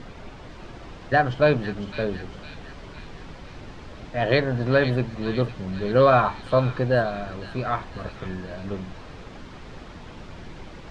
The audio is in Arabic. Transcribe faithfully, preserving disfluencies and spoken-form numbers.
لا مش لايبزيج، مش لايبزيج، يعني غير لايبزيج ودورتموند اللي هو حصان كده وفيه احمر في اللون.